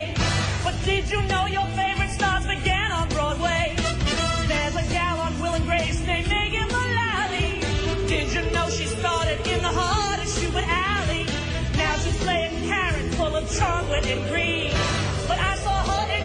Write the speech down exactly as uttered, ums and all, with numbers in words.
But did you know your favorite stars began on Broadway? There's a gal on Will and Grace named Megan Mullally. Did you know she started in the heart of Schubert Alley? Now she's playing Karen, full of chocolate and green.